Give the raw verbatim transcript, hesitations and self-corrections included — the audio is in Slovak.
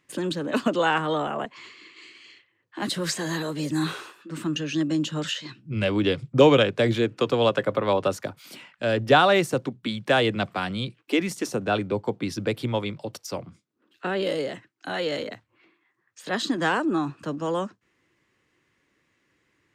Myslím, že neodláhlo, ale a čo už sa dá robiť, no. Dúfam, že už nebude nič horšie. Nebude. Dobre, takže toto bola taká prvá otázka. Ďalej sa tu pýta jedna pani, kedy ste sa dali dokopy s Beckimovým otcom? Ajeje, ajeje. Strašne dávno to bolo.